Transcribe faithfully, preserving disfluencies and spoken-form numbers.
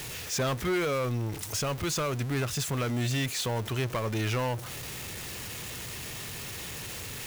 c'est un peu, euh, c'est un peu ça. Au début, les artistes font de la musique, ils sont entourés par des gens